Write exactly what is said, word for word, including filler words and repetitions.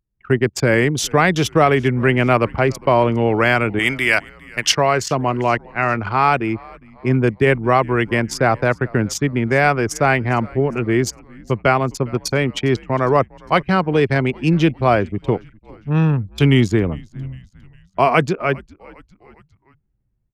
cricket team. Strange Australia didn't bring another pace bowling all-rounder to India and try someone like Aaron Hardy in the dead rubber against South Africa and Sydney. Now they're saying how important it is for balance of the team. Cheers, Toronto. Right. I can't believe how many injured players we took mm. to New Zealand. I, I, I,